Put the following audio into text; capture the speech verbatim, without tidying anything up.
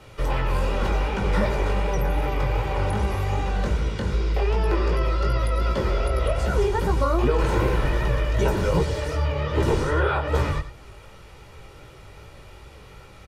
Leave us alone? No escape. Yeah, no.